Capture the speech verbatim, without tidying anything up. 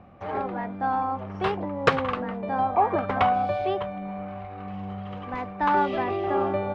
Bato-bato pig. Bato-bato pig. Bato-bato